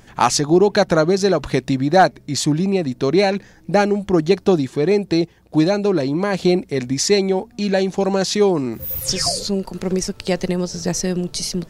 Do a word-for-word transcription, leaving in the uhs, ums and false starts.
Aseguró que a través de la objetividad y su línea editorial dan un proyecto diferente, cuidando la imagen, el diseño y la información. Es un compromiso que ya tenemos desde hace muchísimo